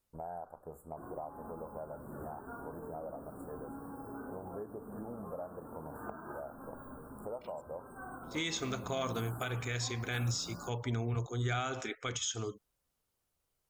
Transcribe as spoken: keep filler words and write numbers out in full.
A me è proprio snaturato quello che è la linea originale della Mercedes, non vedo più un brand riconoscibile, ecco. Sei d'accordo? Sì, sono d'accordo, mi pare che se i brand si copino uno con gli altri, poi ci sono